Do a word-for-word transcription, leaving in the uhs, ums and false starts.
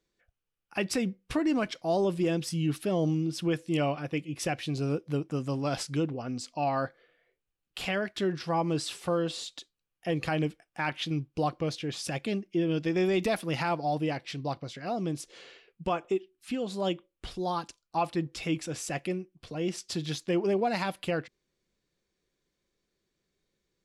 I'd say pretty much all of the M C U films, with, you know, I think exceptions of the, the, the less good ones, are character dramas first and kind of action blockbusters second. You know, they, they definitely have all the action blockbuster elements, but it feels like plot often takes a second place to just, they, they want to have character